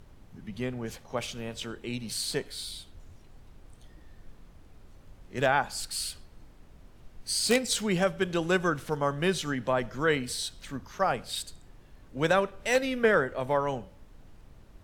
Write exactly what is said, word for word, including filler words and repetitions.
We begin with question and answer eighty-six. It asks, since we have been delivered from our misery by grace through Christ, without any merit of our own,